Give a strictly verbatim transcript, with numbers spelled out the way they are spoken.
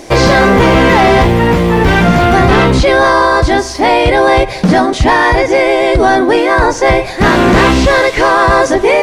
Why don't you all just fade away? Don't try to dig what we all say. I'm not trying to cause a big